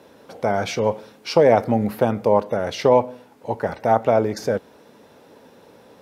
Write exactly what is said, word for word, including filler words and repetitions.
saját magunk fenntartása, akár táplálékszer,